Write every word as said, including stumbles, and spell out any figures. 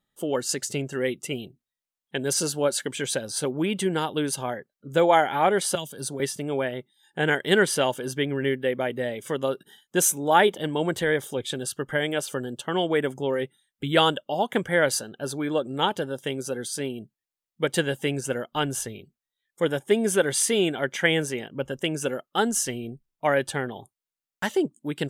four, sixteen through eighteen. And this is what Scripture says. So we do not lose heart, though our outer self is wasting away, and our inner self is being renewed day by day. For the this light and momentary affliction is preparing us for an eternal weight of glory beyond all comparison, as we look not to the things that are seen, but to the things that are unseen. For the things that are seen are transient, but the things that are unseen are eternal. I think we can